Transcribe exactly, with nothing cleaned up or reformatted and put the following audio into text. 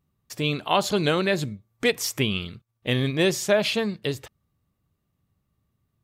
also known as Bitstein, and in this session is